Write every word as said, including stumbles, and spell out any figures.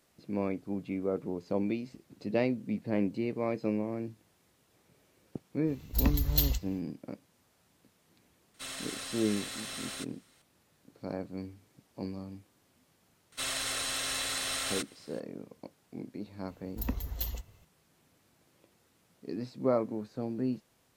It's Michael G. World Zombies. Today we'll be playing Dear Boys Online with one person. Uh, let's see if we can play them online. Hope so. We'll be happy. Yeah, this is World War Zombies.